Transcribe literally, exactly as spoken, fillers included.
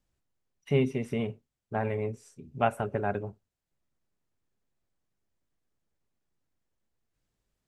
Sí, sí, sí. Dale, es bastante largo.